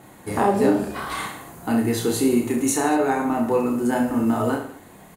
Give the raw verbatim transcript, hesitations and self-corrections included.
अनि त्यसपछि त्यति साह्रो आमा बोल्न त जान्नुहुन्न होला